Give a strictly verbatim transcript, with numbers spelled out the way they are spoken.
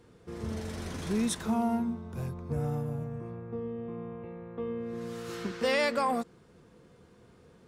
Please come back now. They're going